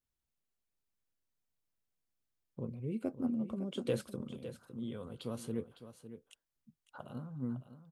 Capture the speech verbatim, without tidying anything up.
そうね、ルイカップなのかもうちょっと安くてもね、いいような気はする。ただな。うん。